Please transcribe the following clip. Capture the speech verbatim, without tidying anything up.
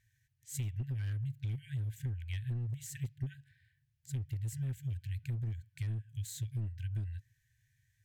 Siden har jeg blitt glad i å følge en viss rytme, samtidig som jeg foretrekker å bruke også andre bundet.